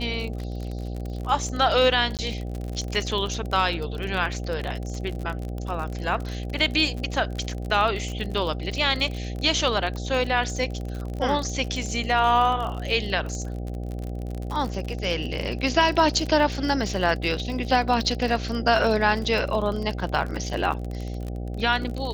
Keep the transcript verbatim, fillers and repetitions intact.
e, aslında öğrenci kitlesi olursa daha iyi olur. Üniversite öğrencisi bilmem falan filan. Bir de bir, bir, ta, bir tık daha üstünde olabilir. Yani yaş olarak söylersek on sekiz ila elli arası. on sekiz elli. Güzelbahçe tarafında mesela diyorsun. Güzelbahçe tarafında öğrenci oranı ne kadar mesela? Yani bu